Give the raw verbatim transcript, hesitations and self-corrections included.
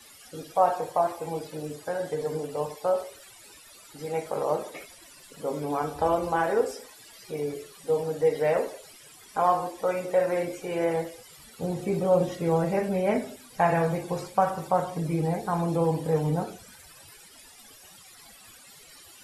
Sunt foarte, foarte mulțumită de domnul doctor, ginecolog, domnul Anton Marius și domnul Dejeu. Am avut o intervenție, un fibrom și o hernie, care au decurs foarte, foarte bine, amândouă împreună.